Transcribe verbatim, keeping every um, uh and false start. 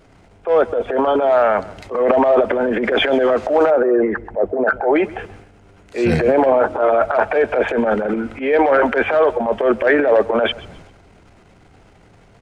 Toda esta semana programada la planificación de vacunas, de vacunas COVID, sí. y tenemos hasta, hasta esta semana. Y hemos empezado, como todo el país, la vacunación.